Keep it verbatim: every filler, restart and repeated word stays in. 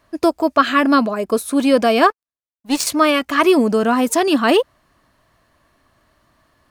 गान्तोकको पाहाडमा भएको सूर्योदय विस्मयकारी हुँदो रहेछ नि है।